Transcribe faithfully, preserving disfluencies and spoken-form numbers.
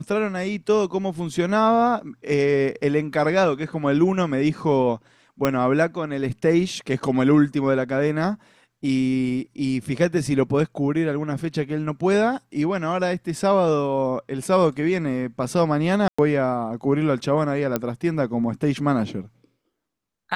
mostraron ahí todo cómo funcionaba. Eh, el encargado, que es como el uno, me dijo, bueno, habla con el stage, que es como el último de la cadena, y, y fíjate si lo podés cubrir alguna fecha que él no pueda. Y bueno, ahora este sábado, el sábado que viene, pasado mañana, voy a cubrirlo al chabón ahí a la trastienda como stage manager.